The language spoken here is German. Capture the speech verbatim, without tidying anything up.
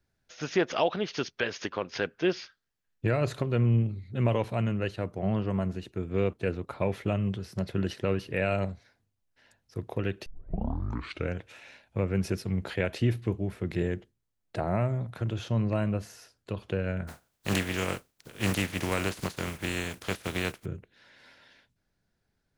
das jetzt auch nicht das beste Konzept ist. Ja, es kommt im, immer darauf an, in welcher Branche man sich bewirbt. Ja, so Kaufland ist natürlich, glaube ich, eher so kollektiv gestellt. Aber wenn es jetzt um Kreativberufe geht, da könnte es schon sein, dass doch der Individual Individualismus irgendwie präferiert wird.